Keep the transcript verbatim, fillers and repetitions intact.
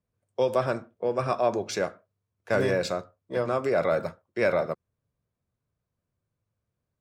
oon vähän, oon vähän avuksi ja käy niin. jeesaa. Nämä on vieraita. vieraita.